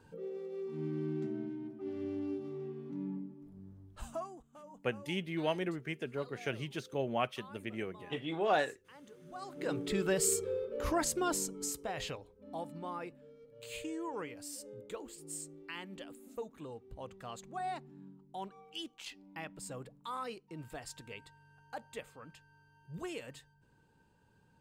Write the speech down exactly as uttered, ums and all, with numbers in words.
But D, do you want me to repeat the joke, or should he just go and watch it the video again? If you want. And welcome to this Christmas special of my Curious Ghosts and Folklore podcast, where on each episode I investigate a different, weird,